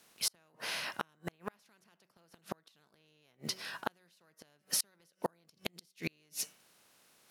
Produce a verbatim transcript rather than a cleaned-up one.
So um, many restaurants had to close, unfortunately, and other sorts of service-oriented industries